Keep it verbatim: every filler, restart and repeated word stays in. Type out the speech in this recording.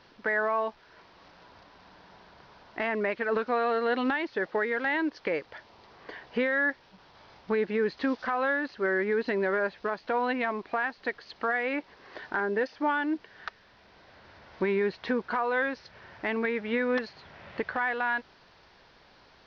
barrel and make it look a little nicer for your landscape. Here we've used two colors. We're using the Rust-Oleum plastic spray. On this one we used two colors, and we've used the Krylon